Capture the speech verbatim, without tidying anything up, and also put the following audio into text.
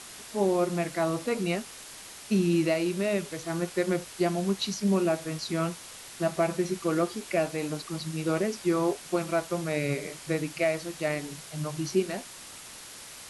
por mercadotecnia y de ahí me empecé a meter, me llamó muchísimo la atención la parte psicológica de los consumidores. Yo buen rato me dediqué a eso ya en, en oficina